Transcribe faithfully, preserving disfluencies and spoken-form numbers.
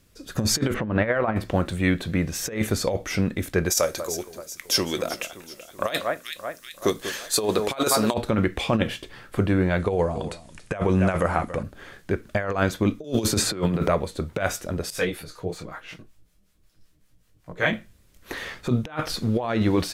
considered from an airline's point of view to be the safest option if they decide to go through with that. Right? Good. So the pilots are not going to be punished for doing a go-around. That will never happen. The airlines will always assume that that was the best and the safest course of action. Okay? So that's why you will